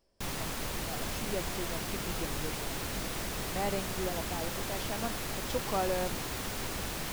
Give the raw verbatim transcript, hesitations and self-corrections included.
ijesztően ki tudja győzni. Merrénk a pályafutásában, egy sokkal